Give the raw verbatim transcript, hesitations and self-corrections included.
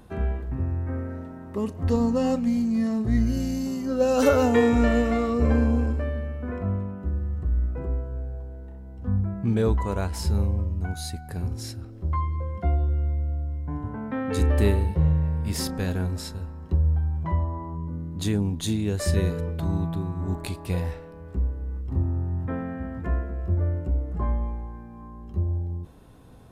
por toda minha vida. Meu coração não se cansa de ter esperança de um dia ser tudo o que quer.